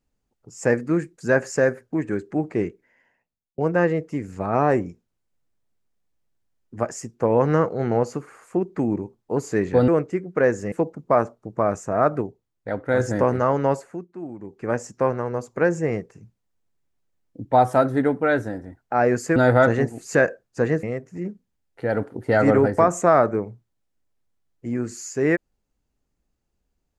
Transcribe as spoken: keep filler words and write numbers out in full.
Serve dos, serve, serve pros dois. Por quê? Quando a gente vai, vai- se torna o nosso futuro. Ou seja, Quando o antigo presente for para o passado, é o vai se presente. tornar o nosso futuro, que vai se tornar o nosso presente. O passado virou presente. Aí o seu, Nós se vai a gente, pro, se a, se a gente que era o que agora virou o vai ser. passado e o seu